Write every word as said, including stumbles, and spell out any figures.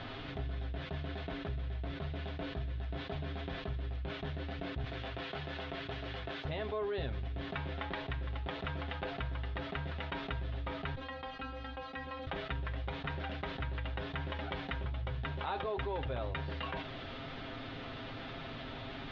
Tambo Rim. Ago-Go bells.